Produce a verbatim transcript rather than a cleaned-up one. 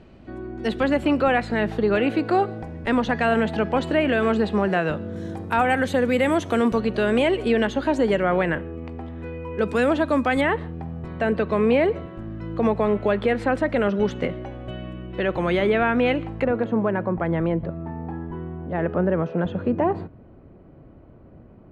Después de cinco horas en el frigorífico, hemos sacado nuestro postre y lo hemos desmoldado. Ahora lo serviremos con un poquito de miel y unas hojas de hierbabuena. Lo podemos acompañar tanto con miel como con cualquier salsa que nos guste, pero como ya lleva miel, creo que es un buen acompañamiento. Ya le pondremos unas hojitas.